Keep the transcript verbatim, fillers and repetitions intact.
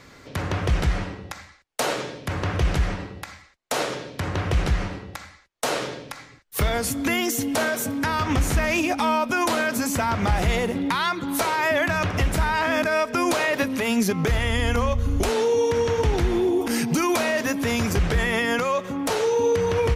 First things first, I'ma say all the words inside my head. I'm fired up and tired of the way that things have been. Oh, ooh, the way that things have been. Oh,